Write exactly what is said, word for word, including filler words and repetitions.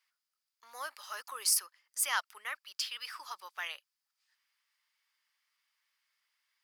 মই ভয় কৰিছো যে আপোনাৰ পিঠিৰ বিষো হ'ব পাৰে।